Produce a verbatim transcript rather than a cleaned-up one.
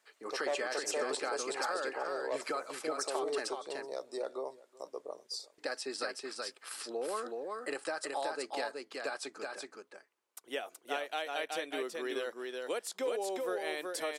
You know, Trey Jackson, those guys, those guys get hurt. You've got, you've got top ten, top ten. Yeah, Diago na dobranoc. That's his, like, his like floor. floor. And if that's and if all that's they get, all they get, that's a good, that's thing. a good thing. Yeah, yeah. I, I, I, I tend to I, I agree, tend there. agree there. Let's go Let's over, go over and touch